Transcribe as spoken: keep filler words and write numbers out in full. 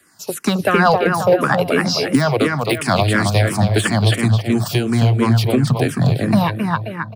Dus het kind daar wel op voorbereid is. Ja, maar, dat, ja, maar dat, ik zou dan juist denken van bescherm het kind nog veel meer, want je komt er even. Ja, ja, ja.